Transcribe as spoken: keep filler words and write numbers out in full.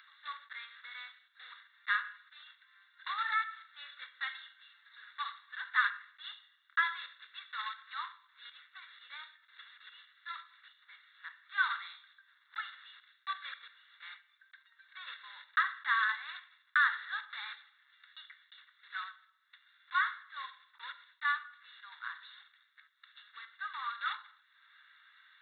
Posso prendere un taxi? Ora che siete saliti sul vostro taxi, avete bisogno di riferire l'indirizzo di destinazione. Quindi potete dire: devo andare all'hotel X Y. Quanto costa fino a lì? In questo modo